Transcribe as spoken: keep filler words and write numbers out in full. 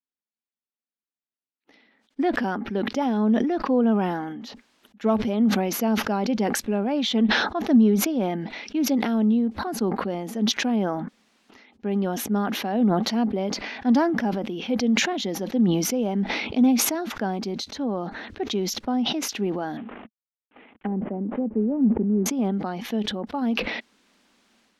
Look up, look down, look all around. Drop in for a self-guided exploration of the museum using our new puzzle quiz and trail. Bring your smartphone or tablet and uncover the hidden treasures of the museum in a self-guided tour produced by HistoryWorld. And venture beyond the museum by foot or bike